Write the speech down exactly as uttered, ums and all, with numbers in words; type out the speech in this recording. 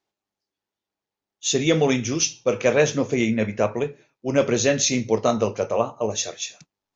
Seria molt injust perquè res no feia inevitable una presència important del català a la xarxa.